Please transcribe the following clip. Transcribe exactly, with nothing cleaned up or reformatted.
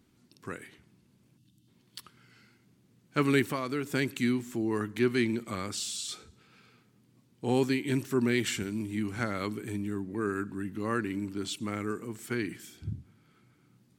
Pray. Heavenly Father, thank you for giving us all the information you have in your word regarding this matter of faith.